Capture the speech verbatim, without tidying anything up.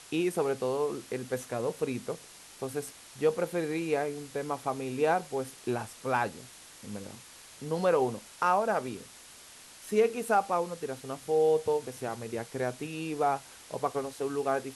y sobre todo el pescado frito. Entonces yo preferiría en un tema familiar pues las playas, ¿verdad? Número uno. Ahora bien, si es quizá para uno tirarse una foto que sea media creativa o para conocer un lugar